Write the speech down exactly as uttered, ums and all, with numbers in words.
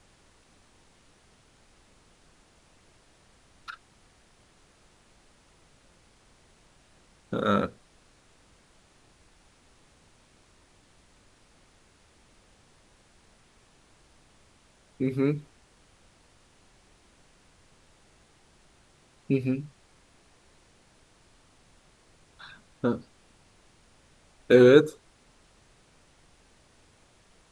Ha, hı hı, hı hı. Ha, evet.